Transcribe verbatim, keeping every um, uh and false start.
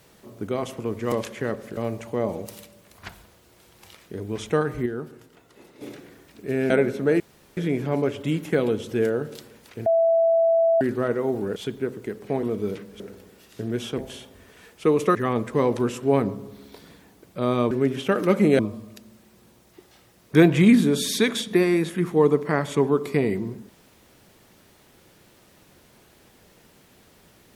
the Gospel of John, chapter John twelve. And we'll start here. And it's amazing how much detail is there. And read right over it. Significant point of the and miss some. So we'll start John twelve, verse one. Uh, when you start looking at then Jesus, six days before the Passover came,